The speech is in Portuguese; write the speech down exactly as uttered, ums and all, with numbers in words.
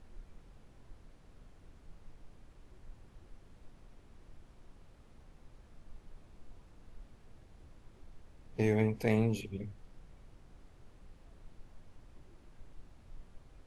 Eu entendi.